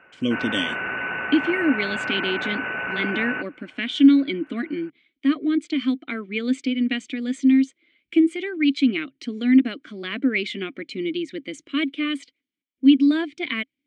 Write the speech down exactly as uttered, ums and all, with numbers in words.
Flow today. If you're a real estate agent, lender, or professional in Thornton that wants to help our real estate investor listeners, consider reaching out to learn about collaboration opportunities with this podcast. We'd love to add